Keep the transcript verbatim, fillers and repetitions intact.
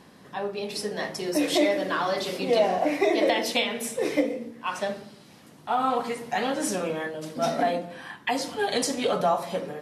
I would be interested in that too, so share the knowledge if you yeah. do get that chance. Awesome. Oh, okay. I know this is really random, but like, I just want to interview Adolf Hitler.